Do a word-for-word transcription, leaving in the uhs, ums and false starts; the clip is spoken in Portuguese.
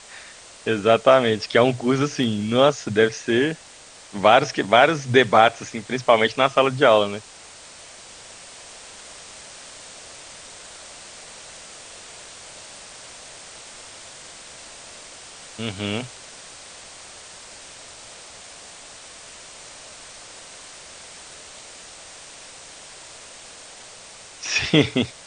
Exatamente, que é um curso assim, nossa, deve ser vários, que- vários debates, assim, principalmente na sala de aula, né? Uhum. Sim.